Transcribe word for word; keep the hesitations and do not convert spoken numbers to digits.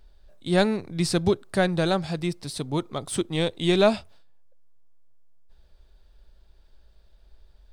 Yang disebutkan dalam hadis tersebut maksudnya ialah